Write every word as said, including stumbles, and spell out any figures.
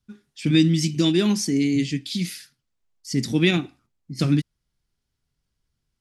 Je mets une musique d'ambiance et je kiffe. C'est trop bien. Histoire de me